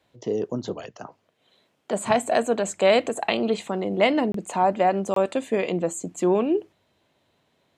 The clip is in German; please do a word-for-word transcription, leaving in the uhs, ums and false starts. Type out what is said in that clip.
und so weiter. Das heißt also, das Geld, das eigentlich von den Ländern bezahlt werden sollte für Investitionen,